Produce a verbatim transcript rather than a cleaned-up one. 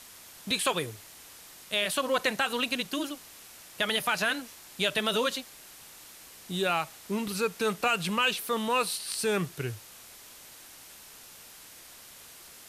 Digo só eu. É sobre o atentado do Lincoln e tudo, que amanhã faz anos, e é o tema de hoje. E há um dos atentados mais famosos de sempre.